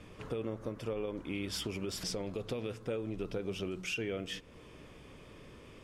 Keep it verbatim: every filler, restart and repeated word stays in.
pełną kontrolą i służby są gotowe w pełni do tego, żeby przyjąć